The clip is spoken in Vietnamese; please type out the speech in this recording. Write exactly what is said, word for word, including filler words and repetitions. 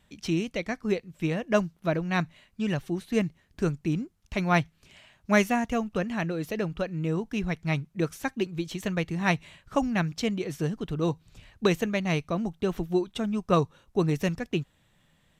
vị trí tại các huyện phía Đông và Đông Nam như là Phú Xuyên, Thường Tín, Thanh Oai. Ngoài ra, theo ông Tuấn, Hà Nội sẽ đồng thuận nếu quy hoạch ngành được xác định vị trí sân bay thứ hai không nằm trên địa giới của thủ đô, bởi sân bay này có mục tiêu phục vụ cho nhu cầu của người dân các tỉnh.